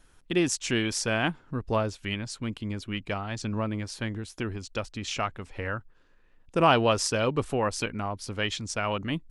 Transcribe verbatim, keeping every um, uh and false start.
"It is true, sir," replies Venus, winking his weak eyes and running his fingers through his dusty shock of hair, "that I was so before certain observations soured me.